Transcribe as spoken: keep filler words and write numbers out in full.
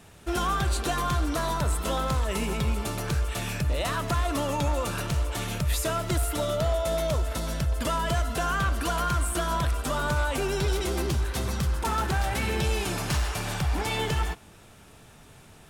Ночь для нас двоих, я пойму все без слов. Твоя да в глазах твоих. Подари мне.